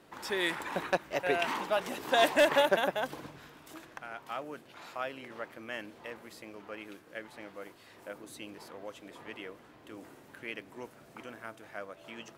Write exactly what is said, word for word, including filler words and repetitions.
To Epic. Uh, uh, I would highly recommend every single buddy who, every single buddy uh, who's seeing this or watching this video to create a group. You don't have to have a huge